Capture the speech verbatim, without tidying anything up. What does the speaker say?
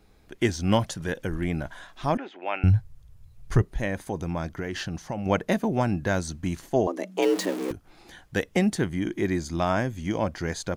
is not the arena. How does one prepare for the migration from whatever one does before the interview? The interview, it is live, you are dressed up